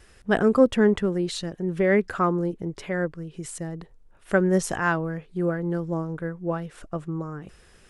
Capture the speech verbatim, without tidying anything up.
My uncle turned to Alicia, and very calmly and terribly he said, "From this hour you are no longer wife of mine."